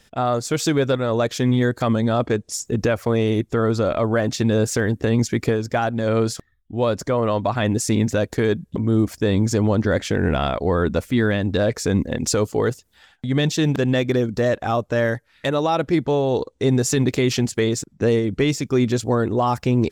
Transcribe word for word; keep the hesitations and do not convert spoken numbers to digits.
uh, especially with an election year coming up. It's it definitely throws a, a wrench into certain things because God knows what's going on behind the scenes that could move things in one direction or not, or the fear index and, and so forth. You mentioned the negative debt out there, and a lot of people in the syndication space, they basically just weren't locking